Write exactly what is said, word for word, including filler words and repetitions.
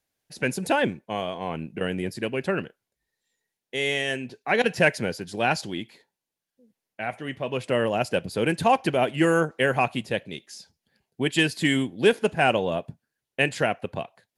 spend some time uh, on during the N C double A tournament. And I got a text message last week after we published our last episode and talked about your air hockey techniques, which is to lift the paddle up and trap the puck.